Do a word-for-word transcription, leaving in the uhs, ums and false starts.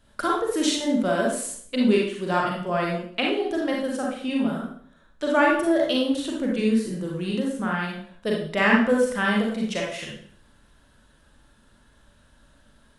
Composition in verse, in which, without employing any of the methods of humor, the writer aims to produce in the reader's mind the dampest kind of dejection.